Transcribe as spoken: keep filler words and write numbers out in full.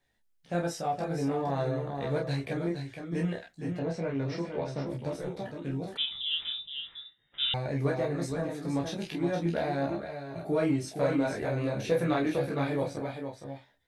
لا بس اعتقد ان هو الواد هيكمل، لان انت مثلا لو شفته اصلا قدام انتر الواد، الواد يعني مثلا في الماتشات الكبيره بيبقى كويس، فما يعني شايف ان عقليته هتبقى حلوه بصراحه.